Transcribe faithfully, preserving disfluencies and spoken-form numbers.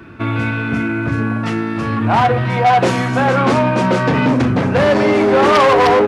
How did you, how did you meddle? Let me go.